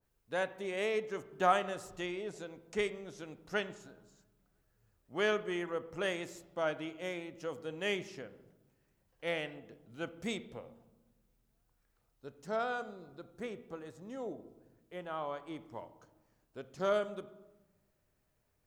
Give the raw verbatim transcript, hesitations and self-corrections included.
that the age of dynasties and kings and princes will be replaced by the age of the nation and the people. The term the people is new in our epoch. The term the